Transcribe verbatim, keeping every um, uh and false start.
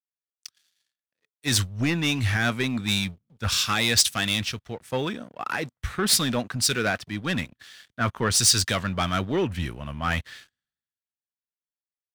is winning having the the highest financial portfolio? I personally don't consider that to be winning. Now, of course, this is governed by my worldview. One of my